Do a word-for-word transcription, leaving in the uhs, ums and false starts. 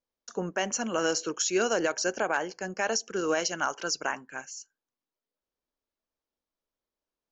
compensen la destrucció de llocs de treball que encara es produeix en altres branques.